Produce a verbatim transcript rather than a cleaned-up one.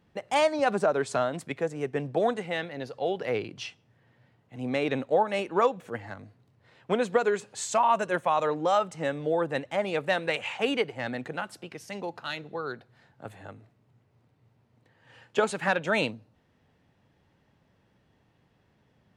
any of his other sons because he had been born to him in his old age, and he made an ornate robe for him. When his brothers saw that their father loved him more than any of them, they hated him and could not speak a single kind word of him. Joseph had a dream.